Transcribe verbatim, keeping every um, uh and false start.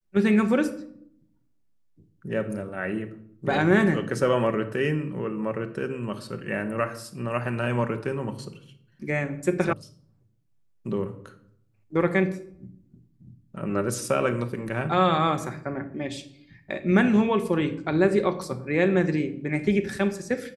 نوتنجهام فورست. يا ابن اللعيب جامد، بامانه. وكسبها مرتين والمرتين ما خسر، يعني راح راح النهائي مرتين وما خسرش. جامد، ستة خمسة. خمسة. دورك. دورك انت. انا لسه سألك نوتنجهام. اه اه صح، تمام ماشي. آه، من هو الفريق الذي اقصى ريال مدريد بنتيجه خمسة صفر